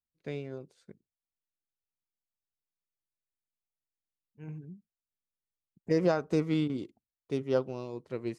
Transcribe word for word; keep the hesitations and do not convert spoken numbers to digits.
Tem outros. Uhum. Teve, a- teve, teve alguma outra vez